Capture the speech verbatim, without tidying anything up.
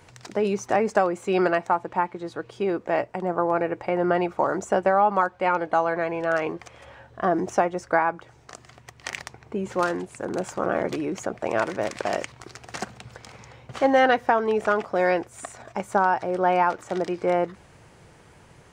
They used to, I used to always see them, and I thought the packages were cute, but I never wanted to pay the money for them. So they're all marked down a dollar ninety-nine. Um, so I just grabbed these ones, and this one I already used something out of it. But and then I found these on clearance. I saw a layout somebody did